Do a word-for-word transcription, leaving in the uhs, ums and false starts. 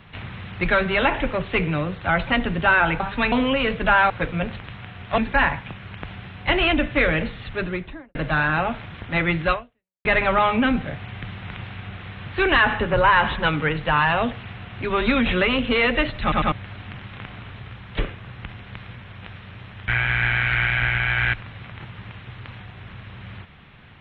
because the electrical signals are sent to the dial swing only as the dial equipment opens back. Any interference with the return of the dial may result in getting a wrong number. Soon after the last number is dialed, you will usually hear this tone.